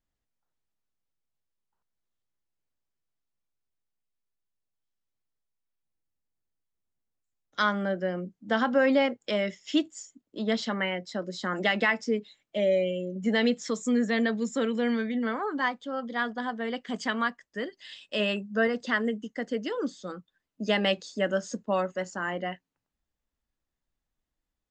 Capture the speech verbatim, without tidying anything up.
Anladım. Daha böyle, eee, fit yaşamaya çalışan, ya gerçi, eee, dinamit sosun üzerine bu sorulur mu bilmiyorum ama belki o biraz daha böyle kaçamaktır. Eee, böyle kendine dikkat ediyor musun? Yemek ya da spor vesaire.